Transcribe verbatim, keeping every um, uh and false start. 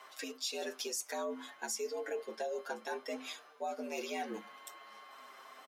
Fischer Dieskau ha sido un reputado cantante wagneriano.